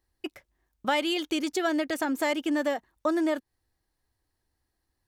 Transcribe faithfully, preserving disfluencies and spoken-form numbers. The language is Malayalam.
വരിയിൽ തിരിച്ചു വന്നിട്ട് സംസാരിക്കുന്നത് ഒന്ന് നിർ